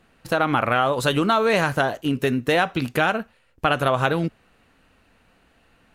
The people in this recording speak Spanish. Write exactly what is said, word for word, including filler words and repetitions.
estar amarrado. O sea, yo una vez hasta intenté aplicar para trabajar en un